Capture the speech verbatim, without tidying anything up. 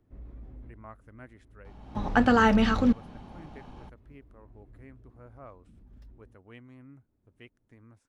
remarked the magistrate. อ๋ออันตรายไหมคะคุณ Was acquainted with the people who came to her house, with the women, the victims,